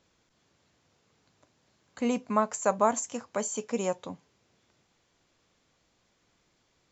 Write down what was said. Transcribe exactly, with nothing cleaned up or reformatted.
клип макса барских по секрету